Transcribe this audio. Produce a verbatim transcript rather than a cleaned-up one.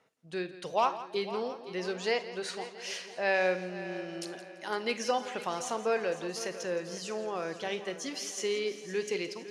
De droit et non des objets de soins. Hem, un exemple, enfin un symbole de cette vision, heu, caritative, c'est le Téléthon.